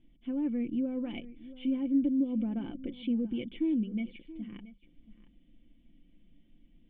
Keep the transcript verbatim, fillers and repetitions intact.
However, you are right. She hasn't been well brought up, but she will be a charming mistress to have.